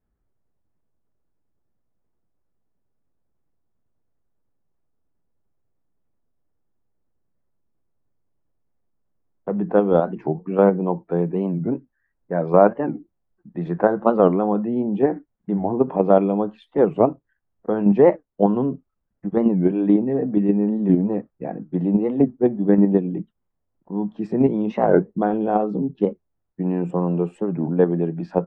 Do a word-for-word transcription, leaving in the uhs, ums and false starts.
Tabii tabii Ali, çok güzel bir noktaya değindin. Ya zaten dijital pazarlama deyince bir malı pazarlamak istiyorsan önce onun güvenilirliğini ve bilinirliğini, yani bilinirlik ve güvenilirlik, bu ikisini inşa etmen lazım ki günün sonunda sürdürülebilir bir